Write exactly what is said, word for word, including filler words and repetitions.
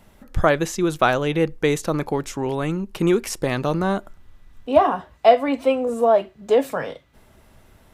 Privacy was violated based on the court's ruling. Can you expand on that? Yeah, everything's, like, different.